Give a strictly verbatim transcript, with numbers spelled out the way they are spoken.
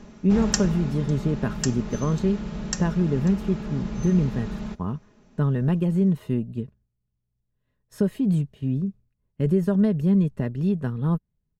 Une entrevue dirigée par Philippe Granger, parue le vingt-huit août deux mille vingt-trois dans le magazine Fugue. Sophie Dupuis est désormais bien établie dans l'environnement